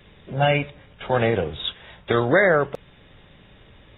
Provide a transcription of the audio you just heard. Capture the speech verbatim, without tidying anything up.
night tornadoes. They're rare, but